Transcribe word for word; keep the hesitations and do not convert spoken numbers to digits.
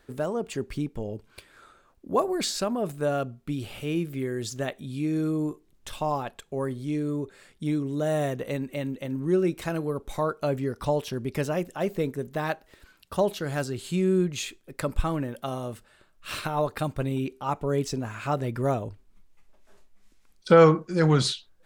Developed your people. What were some of the behaviors that you taught or you you led and and and really kind of were part of your culture? Because I, I think that that culture has a huge component of how a company operates and how they grow. So there was